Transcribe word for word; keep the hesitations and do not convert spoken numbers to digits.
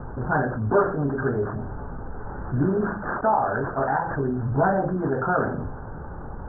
the sun is bursting into creation. These stars are actually, when a heat is occurring,